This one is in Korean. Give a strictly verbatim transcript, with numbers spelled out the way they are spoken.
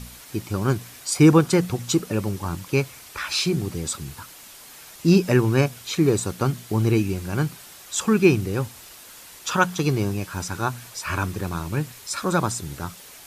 이태원은 세 번째 독집 앨범과 함께 다시 무대에 섭니다. 이 앨범에 실려 있었던 오늘의 유행가는 솔개인데요. 철학적인 내용의 가사가 사람들의 마음을 사로잡았습니다.